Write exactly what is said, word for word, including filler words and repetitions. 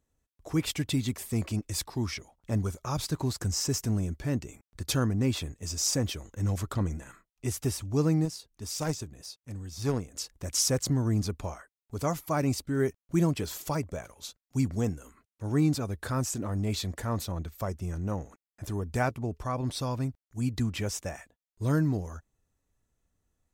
Quick strategic thinking is crucial, and with obstacles consistently impending, determination is essential in overcoming them. It's this willingness, decisiveness, and resilience that sets Marines apart. With our fighting spirit, we don't just fight battles, we win them. Marines are the constant our nation counts on to fight the unknown, and through adaptable problem solving, we do just that. Learn more